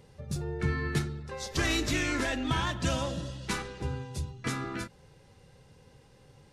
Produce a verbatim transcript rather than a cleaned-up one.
Stranger at my door.